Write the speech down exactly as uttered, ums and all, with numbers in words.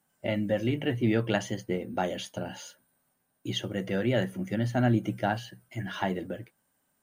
En Berlín recibió clases de Weierstrass y sobre teoría de funciones analíticas en Heidelberg.